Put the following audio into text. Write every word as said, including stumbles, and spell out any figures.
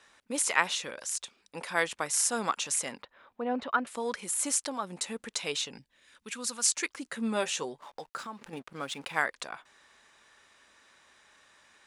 Mister Ashurst, encouraged by so much assent, went on to unfold his system of interpretation, which was of a strictly commercial or company-promoting character.